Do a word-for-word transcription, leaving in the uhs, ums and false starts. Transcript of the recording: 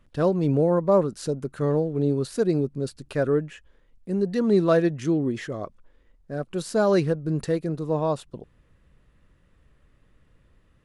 "Tell me more about it," said the colonel when he was sitting with Mister Ketteredge in the dimly lighted jewelry shop after Sally had been taken to the hospital.